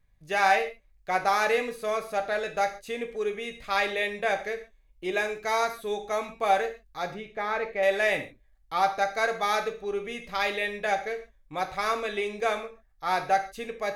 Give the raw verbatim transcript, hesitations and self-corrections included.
जाहि कदारेमसँ सटल दक्षिण पूर्वी थाईलैंडक इलङ्कासोकमपर अधिकार कयलनि आ तकर बाद पूर्वी थाईलैंडक मथामलिङ्गम आ दक्षिण पच्छिम